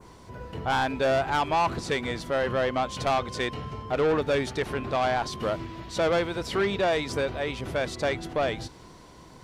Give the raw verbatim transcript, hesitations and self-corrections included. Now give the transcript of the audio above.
And uh, our marketing is very, very much targeted at all of those different diaspora. So over the three days that Asia Fest takes place,